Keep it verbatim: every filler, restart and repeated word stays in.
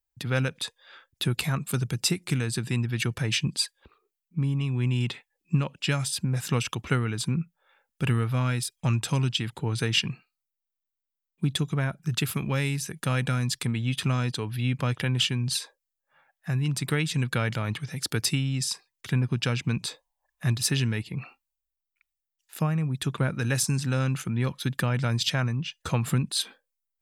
developed to account for the particulars of the individual patients, meaning we need not just methodological pluralism, but a revised ontology of causation. We talk about the different ways that guidelines can be utilised or viewed by clinicians, and the integration of guidelines with expertise, clinical judgment, and decision-making. Finally, we talk about the lessons learned from the Oxford Guidelines Challenge conference,